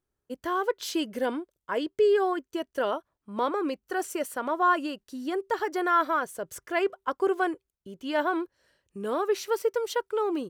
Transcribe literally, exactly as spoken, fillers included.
एतावत् शीघ्रं I P O इत्यत्र मम मित्रस्य समवाये कियन्तः जनाः सब्स्क्रैब् अकुर्वन् इति अहं न विश्वसितुं शक्नोमि।